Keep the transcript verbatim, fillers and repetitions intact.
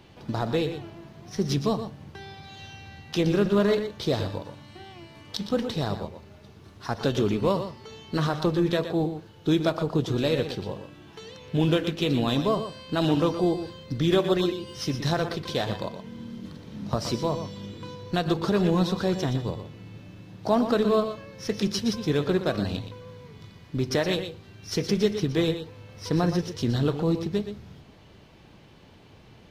ଭାବେ ସେ ଯିବ। କେନ୍ଦ୍ର ଦ୍ୱାରେ ଠିଆ ହେବ। କିପରି ଠିଆ ହେବ? ହାତ ଯୋଡ଼ିବ ନା ହାତ ଦୁଇଟାକୁ ଦୁଇ ପାଖକୁ ଝୁଲାଇ ରଖିବ? ମୁଣ୍ଡ ଟିକେ ନୁଆଇବ ନା ମୁଣ୍ଡକୁ ବୀର ପରି ସିଧା ରଖି ଠିଆ ହେବ? ହସିବ ନା ଦୁଃଖରେ ମୁହଁ ଶୁଖାଇ ଚାହିଁବ? କ'ଣ କରିବ ସେ କିଛି ବି ସ୍ଥିର କରିପାରେ ନାହିଁ। ବିଚାରେ ସେଠି ଯେ ଥିବେ ସେମାନେ ଯଦି ଚିହ୍ନା ଲୋକ ହୋଇଥିବେ।